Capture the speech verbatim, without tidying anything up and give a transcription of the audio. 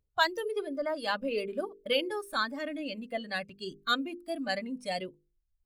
పంతొమ్మిది వందల యాభై ఏడులో రెండో సాధారణ ఎన్నికల నాటికి అంబేద్కర్ మరణించారు.